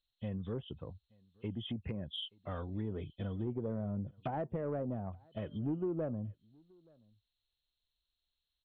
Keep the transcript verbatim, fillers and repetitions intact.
and versatile, A B C pants are really in a league of their own. Buy a pair right now at Lululemon